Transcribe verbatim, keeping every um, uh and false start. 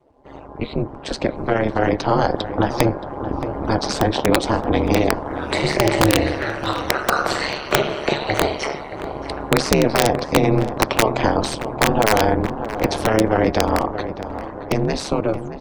you can just get very, very tired. And I think, I think that's essentially what's happening here. We see Yvette in the clock house on her own. It's very, very dark. In this sort of